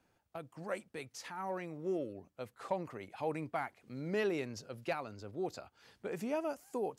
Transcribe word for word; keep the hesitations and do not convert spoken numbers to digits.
A great big towering wall of concrete holding back millions of gallons of water. But have you ever thought